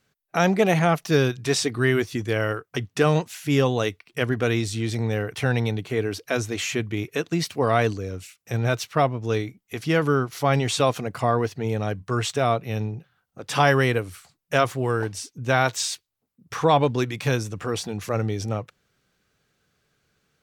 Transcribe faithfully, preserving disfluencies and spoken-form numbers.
I'm going to have to disagree with you there. I don't feel like everybody's using their turning indicators as they should be, at least where I live. And that's probably, if you ever find yourself in a car with me and I burst out in a tirade of F words, that's probably because the person in front of me is not